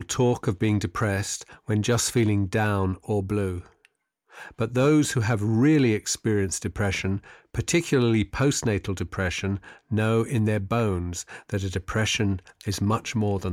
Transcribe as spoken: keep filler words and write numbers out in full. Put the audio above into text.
talk of being depressed when just feeling down or blue. But those who have really experienced depression, particularly postnatal depression, know in their bones that a depression is much more than